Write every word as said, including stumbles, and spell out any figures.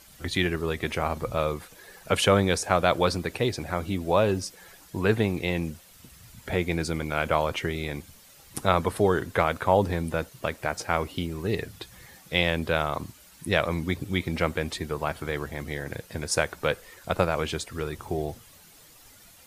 because you did a really good job of of showing us how that wasn't the case and how he was living in paganism and idolatry, and uh, before God called him, that like that's how he lived. And um, yeah, and we we can jump into the life of Abraham here in a, in a sec, but I thought that was just really cool.